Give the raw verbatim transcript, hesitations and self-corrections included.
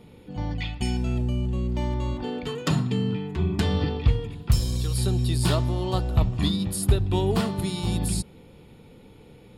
Chtěl jsem ti zavolat a být s tebou víc.